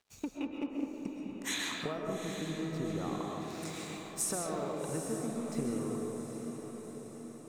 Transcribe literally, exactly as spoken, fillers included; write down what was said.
Welcome to season two, y'all. So, this is season two.